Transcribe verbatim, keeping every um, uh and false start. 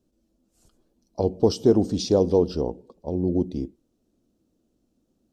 El pòster oficial del joc, el logotip.